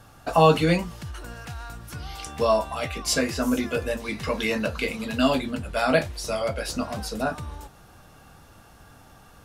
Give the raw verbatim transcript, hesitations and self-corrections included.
Arguing. Well, I could say somebody, but then we'd probably end up getting in an argument about it, so I best not answer that.